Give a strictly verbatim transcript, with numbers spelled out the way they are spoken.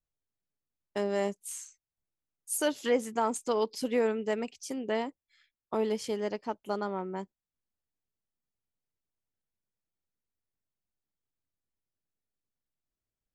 Evet. Sırf rezidansta oturuyorum demek için de öyle şeylere katlanamam ben.